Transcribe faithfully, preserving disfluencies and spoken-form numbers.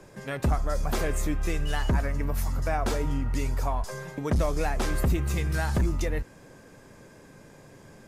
No tightrope, my thread's too thin, like I don't give a fuck about where you been, can't. You a dog like loose tin tin, like you get a